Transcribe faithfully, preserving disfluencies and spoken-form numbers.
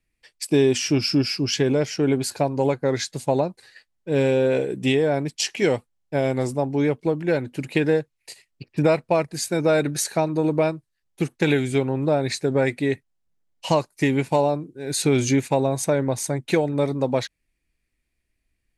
İşte şu şu şu şeyler şöyle bir skandala karıştı falan e, diye yani çıkıyor. Yani en azından bu yapılabiliyor. Yani Türkiye'de iktidar partisine dair bir skandalı ben Türk televizyonunda hani işte belki Halk T V falan, e, Sözcü'yü falan saymazsan ki onların da